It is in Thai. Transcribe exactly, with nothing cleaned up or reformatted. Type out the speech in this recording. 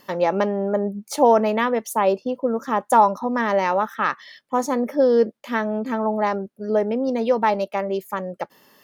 อย่างเนี้ยมันมันโชว์ในหน้าเว็บไซต์ที่คุณลูกค้าจองเข้ามาแล้วอะค่ะเพราะฉะนั้นคือทางทางโรงแรมเลยไม่มีนโยบายในการ refund กับ